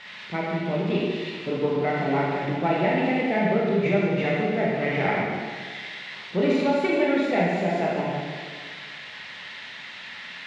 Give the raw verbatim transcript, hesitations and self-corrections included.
Parti politik beberapa langkah upaya dikatakan bertujuan menjatuhkan kerajaan. Polis masih meneruskan siasatan